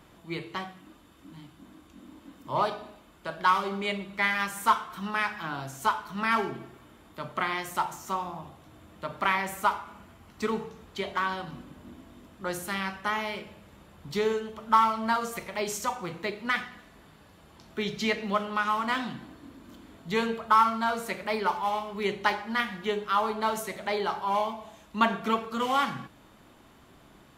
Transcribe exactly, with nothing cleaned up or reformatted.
Việt tách ôi tật đôi miền ca sọc ma ở sọc mau tập prai sọc so tập prai sọc chụp chết đơm đôi xa tay dương đo nâu sẽ cái đây sốc về tịch nè vì triệt muôn màu năng dương đo nâu sẽ cái đây là o vì tịch nè dương ôi nâu sẽ cái đây là o mình cục luôn